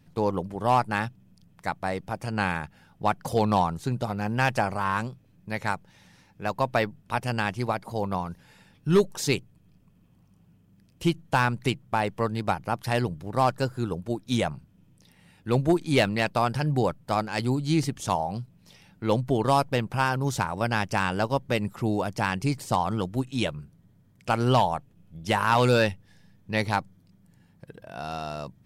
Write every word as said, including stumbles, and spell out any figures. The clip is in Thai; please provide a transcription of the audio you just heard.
ตัวหลวงปู่รอดนะกลับไปพัฒนาวัดโคนอนซึ่งตอนนั้นน่าจะร้างนะครับแล้วก็ไปพัฒนาที่วัดโคนอนลูกศิษย์ที่ตามติดไปปรนนิบัติรับใช้หลวงปู่รอดก็คือหลวงปู่เอี่ยมหลวงปู่เอี่ยมเนี่ยตอนท่านบวชตอนอายุยี่สิบสองหลวงปู่รอดเป็นพระอนุสาวนาจารย์แล้วก็เป็นครูอาจารย์ที่สอนหลวงปู่เอี่ยมตลอดยาวเลยนะครับ